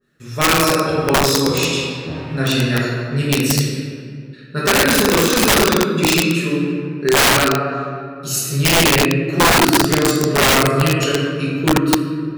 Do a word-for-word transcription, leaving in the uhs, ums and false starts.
w walce o polskość na ziemiach niemieckich. Natomiast od trzydziestu lat istnieje kult Związku Polaków w Niemczech i kult